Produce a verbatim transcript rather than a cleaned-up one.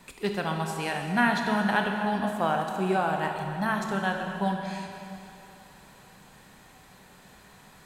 utan man måste göra en närstående adoption, och för att få göra en närstående adoption